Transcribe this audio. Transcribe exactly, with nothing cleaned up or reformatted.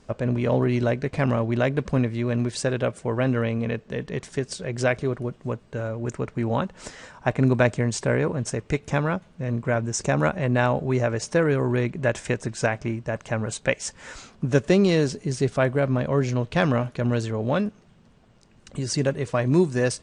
up, and we already like the camera, we like the point of view, and we've set it up for rendering, and it, it, it fits exactly what, what, what, uh, with what we want. I can go back here in stereo and say pick camera and grab this camera, and now we have a stereo rig that fits exactly that camera space. The thing is, is if I grab my original camera, camera zero one, you see that if I move this,